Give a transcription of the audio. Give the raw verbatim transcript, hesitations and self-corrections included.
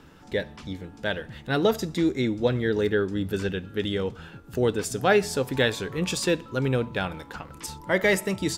get even better. And I'd love to do a one year later revisited video for this device. So if you guys are interested, let me know down in the comments. All right, guys, thank you so